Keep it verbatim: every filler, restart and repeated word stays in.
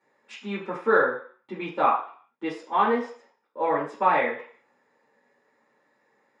should you prefer to be thought dishonest or inspired?